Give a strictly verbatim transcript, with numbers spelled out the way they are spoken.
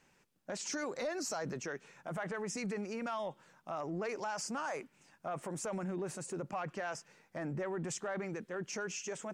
That's true inside the church. In fact, I received an email uh, late last night uh, from someone who listens to the podcast, and they were describing that their church just went